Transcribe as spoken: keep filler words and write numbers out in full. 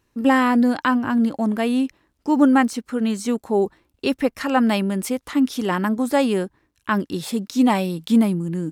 ब्लानो आं आंनि अनगायै गुबुन मानसिफोरनि जिउखौ एफेक्ट खालामनाय मोनसे थांखि लानांगौ जायो, आं एसे गिनाय गिनाय मोनो।